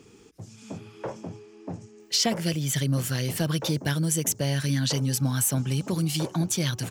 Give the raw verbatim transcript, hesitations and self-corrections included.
Chaque valise Rimowa est fabriquée par nos experts et ingénieusement assemblée pour une vie entière de